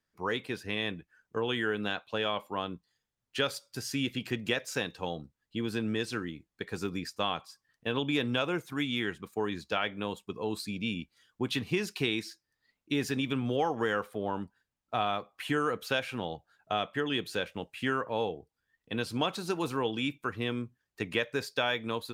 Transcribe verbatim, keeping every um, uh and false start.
break his hand earlier in that playoff run just to see if he could get sent home. He was in misery because of these thoughts. And it'll be another three years before he's diagnosed with O C D, which in his case is an even more rare form, uh, pure obsessional, uh, purely obsessional, pure O. And as much as it was a relief for him to get this diagnosis